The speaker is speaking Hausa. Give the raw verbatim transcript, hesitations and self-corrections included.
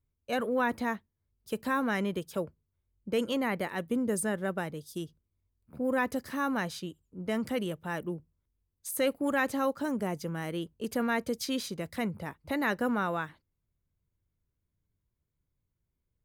‘Yar uwata, ki kama ni da kyau, don ina da abin da zan raba da ke. Kura ta kama shi don kar ya faɗo. Sai kura ta hau kan gajimare, ita ma ta ci shi da kanta, tana gamawa